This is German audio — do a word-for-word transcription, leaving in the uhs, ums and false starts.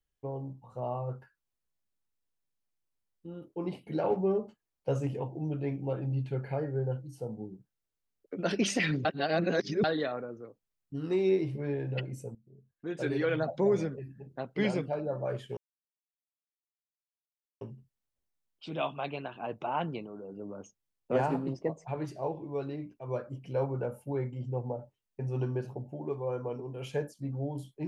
London, Prag. Hm, Und ich glaube, dass ich auch unbedingt mal in die Türkei will, nach Istanbul. Nach Istanbul, nach Antalya oder so. Nee, ich will nach Istanbul. Willst du Also nicht? in Oder nach Antalya, Bosum. in, Nach in Büsum. Antalya war ich schon. Ich würde auch mal gerne nach Albanien oder sowas. Was Ja, du habe ich, nicht kennst. hab ich auch überlegt, aber ich glaube, da vorher gehe ich nochmal in so eine Metropole, weil man unterschätzt, wie groß